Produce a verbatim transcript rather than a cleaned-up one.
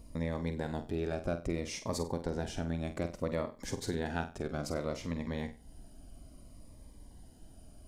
a mindennapi életet, és azokat az eseményeket, vagy a sokszor ilyen háttérben zajló események, melyek